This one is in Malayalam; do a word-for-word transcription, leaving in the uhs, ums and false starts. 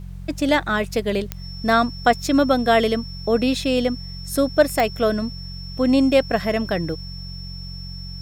ചില ആഴ്ചകളിൽ നാം പശ്ചിമ ബംഗാളിലും ഒഡീഷയിലും സൂപ്പർ സൈക്ലോണും പുനിൻറെ പ്രഹരം കണ്ടു.